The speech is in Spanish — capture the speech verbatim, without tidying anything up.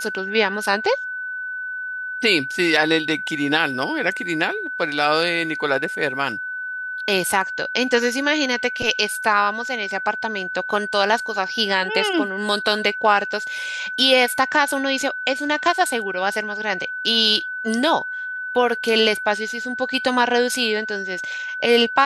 nosotros vivíamos antes. Sí, sí, al el de Quirinal, ¿no? Era Quirinal, por el lado de Nicolás de Federman. Exacto. Entonces imagínate que estábamos en ese apartamento con todas las cosas gigantes, Mm, con un montón de cuartos, y esta casa uno dice, es una casa seguro, va a ser más grande. Y no, porque el espacio sí es un poquito más reducido, entonces el